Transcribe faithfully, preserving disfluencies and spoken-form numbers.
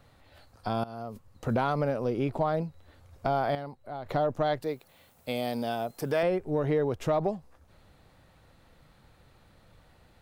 uh, predominantly equine uh, and, uh, chiropractic. And uh, today we're here with Trouble.